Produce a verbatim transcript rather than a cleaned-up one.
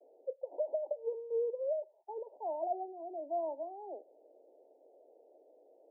ยินดีด้วยไอ้มาขออะไรยังไงไหนบอกว่า